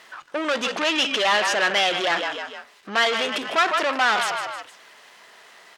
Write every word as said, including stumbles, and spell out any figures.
uno di quelli che alza la media, ma il ventiquattro marzo